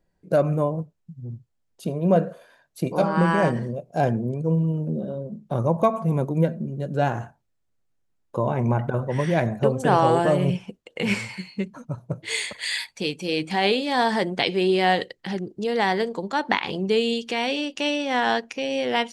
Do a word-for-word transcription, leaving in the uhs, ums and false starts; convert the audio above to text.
Tâm thôi. Ừ. Chỉ nhưng mà chỉ up mấy cái Wow. ảnh ảnh không, ờ, ở góc góc thì mà cũng nhận nhận ra, có ảnh mặt đâu, có mấy cái ảnh không Đúng sân khấu không. rồi. Ừ. thì thì thấy ờ, hình tại vì ờ, hình như là Linh cũng có bạn đi cái cái ờ, cái live